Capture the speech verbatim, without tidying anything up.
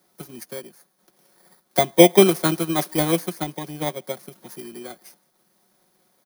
los misterios. Tampoco los santos más piadosos han podido agotar sus posibilidades.